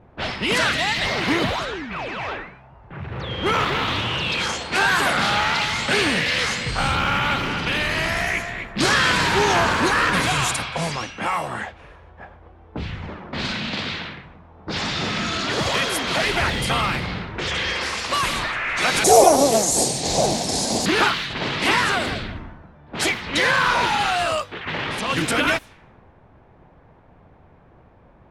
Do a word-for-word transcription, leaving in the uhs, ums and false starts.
used up all my power. It's payback time! Fight! Let's go! You done yet?